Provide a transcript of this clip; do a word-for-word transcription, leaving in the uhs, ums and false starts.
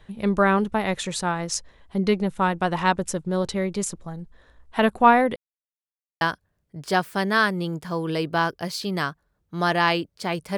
embrowned by exercise and dignified by the habits of military discipline, had acquired Jaffna Ningthou Leibak asina Marai Chaithar